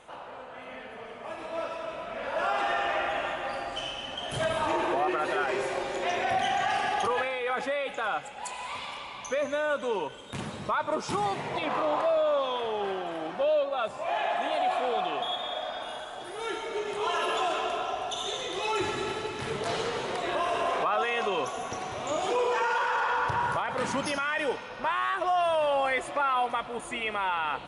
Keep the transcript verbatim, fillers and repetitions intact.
Bola pra trás. Pro meio, ajeita. Fernando. Vai pro chute, pro gol. Douglas, linha de fundo. Valendo. Vai pro chute, Mário. Marlon espalma por cima.